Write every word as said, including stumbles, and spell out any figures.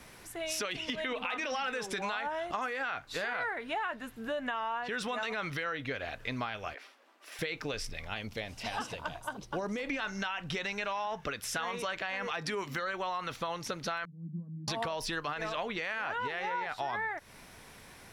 saying. So you, I did a lot of this, didn't what? I? Oh yeah, yeah. Sure, yeah. Just the nod. Here's one yeah. thing I'm very good at in my life. Fake listening. I am fantastic at. Or maybe I'm not getting it all, but it sounds right. like I am. I do it very well on the phone sometimes. We do our music oh, calls here behind these. Oh yeah, yeah, yeah, yeah. yeah, yeah. Sure. Oh,